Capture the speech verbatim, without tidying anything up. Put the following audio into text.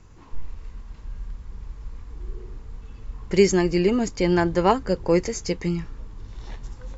признак делимости на два какой то степени